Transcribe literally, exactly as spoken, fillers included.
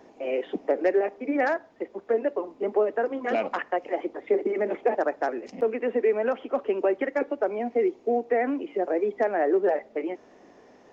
eh, suspender la actividad, se suspende por un tiempo determinado claro. hasta que la situación epidemiológica se restablece. Son criterios epidemiológicos que en cualquier caso también se discuten y se revisan a la luz de la experiencia